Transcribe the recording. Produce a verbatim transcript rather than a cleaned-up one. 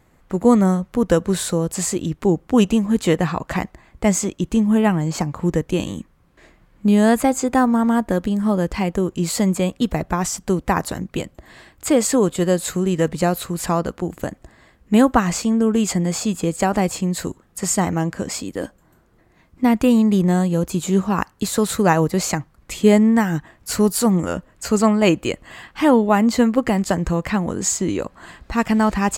不过呢，不得不说，这是一部不一定会觉得好看，但是一定会让人想哭的电影。女儿在知道妈妈得病后的态度一瞬间一百八十度大转变，这也是我觉得处理的比较粗糙的部分，没有把心路历程的细节交代清楚，这是还蛮可惜的。那电影里呢，有几句话一说出来我就想，天哪，戳中了，戳中泪点，害我完全不敢转头看我的室友，怕看到他